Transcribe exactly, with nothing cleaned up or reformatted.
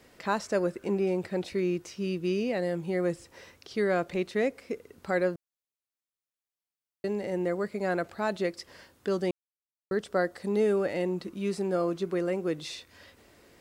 Costa with Indian Country T V, and I'm here with Kira Patrick, part of and they're working on a project building a birch bark canoe and using the Ojibwe language.